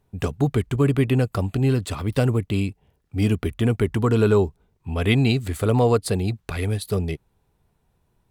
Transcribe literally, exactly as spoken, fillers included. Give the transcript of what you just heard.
డబ్బు పెట్టుబడి పెట్టిన కంపెనీల జాబితాను బట్టి, మీరు పెట్టిన పెట్టుబడులలో మరిన్ని విఫలమవచ్చని భయమేస్తోంది.